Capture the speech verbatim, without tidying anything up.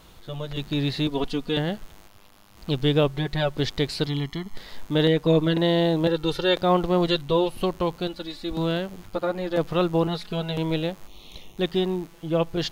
समझिए कि रिसीव हो चुके हैं। ये बिग अपडेट है आप स्टेक से रिलेटेड। मेरे एक मैंने मेरे दूसरे अकाउंट में मुझे दो सौ टोकन्स रिसीव हुए हैं। पता नहीं रेफरल बोनस क्यों नहीं मिले, लेकिन यॉप